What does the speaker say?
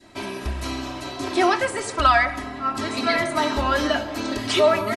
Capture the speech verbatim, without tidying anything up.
Okay, what is this floor? Um, this floor is my whole corridor.